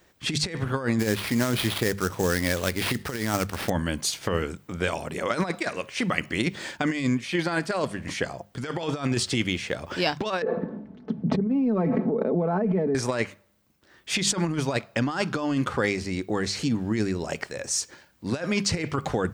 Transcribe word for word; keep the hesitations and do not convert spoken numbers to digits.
she's tape recording this. She knows she's tape recording it. Like, is she putting on a performance for the audio? And like, yeah, look, she might be. I mean, she's on a television show. They're both on this T V show. Yeah. But to me, like, what I get is like, she's someone who's like, am I going crazy or is he really like this? Let me tape record